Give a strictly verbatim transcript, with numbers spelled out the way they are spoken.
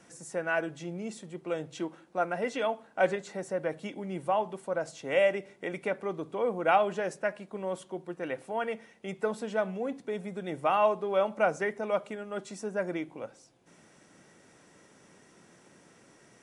Esse cenário de início de plantio lá na região, a gente recebe aqui o Nivaldo Forastieri, ele que é produtor rural, já está aqui conosco por telefone. Então seja muito bem-vindo, Nivaldo, é um prazer tê-lo aqui no Notícias Agrícolas.